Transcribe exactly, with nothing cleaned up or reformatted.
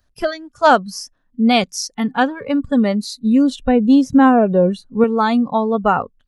killing clubs, nets, and other implements used by these marauders were lying all about.